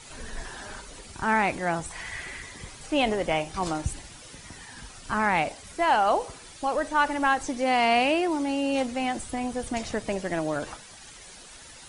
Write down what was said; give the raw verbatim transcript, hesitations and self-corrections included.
All right, girls. It's the end of the day, almost. All right, so what we're talking about today, let me advance things. Let's make sure things are going to work.